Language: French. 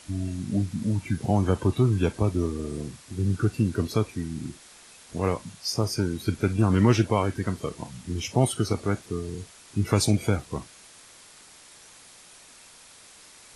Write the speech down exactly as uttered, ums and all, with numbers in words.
où, où, où tu prends une vapoteuse où il n'y a pas de, de nicotine, comme ça tu... Voilà, ça c'est, c'est peut-être bien, mais moi j'ai pas arrêté comme ça, quoi. Mais je pense que ça peut être euh, une façon de faire, quoi.